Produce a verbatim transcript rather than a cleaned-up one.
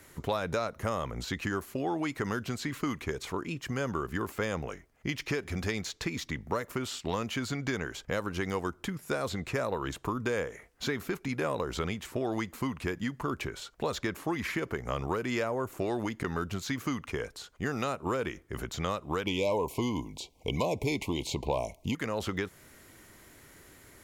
Apply dot com and secure four-week emergency food kits for each member of your family. Each kit contains tasty breakfasts, lunches, and dinners, averaging over two thousand calories per day. Save fifty dollars on each four-week food kit you purchase. Plus, get free shipping on Ready Hour four-week emergency food kits. You're not ready if it's not Ready Hour Foods. At My Patriot Supply, you can also get